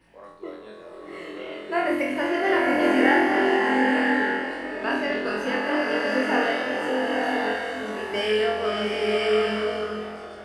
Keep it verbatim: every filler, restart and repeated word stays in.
Orang tuanya no, desde que está haciendo la publicidad va a hacer el concierto y entonces sale videos,